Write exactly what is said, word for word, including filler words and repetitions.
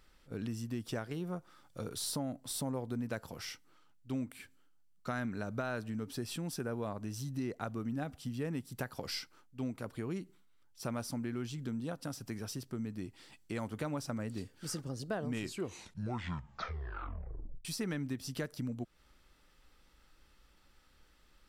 euh, les idées qui arrivent euh, sans, sans leur donner d'accroche. Donc, quand même, la base d'une obsession, c'est d'avoir des idées abominables qui viennent et qui t'accrochent. Donc, a priori, ça m'a semblé logique de me dire, tiens, cet exercice peut m'aider. Et en tout cas, moi, ça m'a aidé. Mais c'est le principal, hein, Mais, c'est sûr. Moi, je... Tu sais, même des psychiatres qui m'ont beaucoup...